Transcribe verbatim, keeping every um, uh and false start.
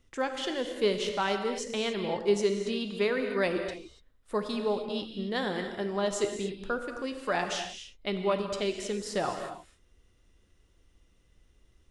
Destruction of fish by this animal is indeed very great, for he will eat none unless it be perfectly fresh, and what he takes himself.